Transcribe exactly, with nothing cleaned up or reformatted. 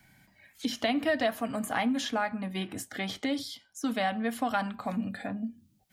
Ich denke, der von uns eingeschlagene Weg ist richtig, so werden wir vorankommen können.